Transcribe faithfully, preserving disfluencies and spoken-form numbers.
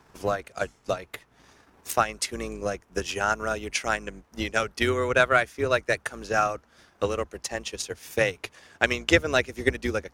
like a like fine tuning like the genre you're trying to you know do or whatever. I feel like that comes out a little pretentious or fake. I mean, given like if you're gonna do like a